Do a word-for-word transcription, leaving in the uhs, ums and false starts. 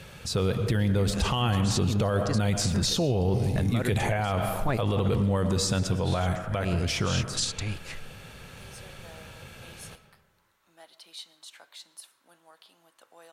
So that during those times, those dark nights of the soul, you could have a little bit more of this sense of a lack, lack of assurance. These are the basic meditation instructions when working with the oil.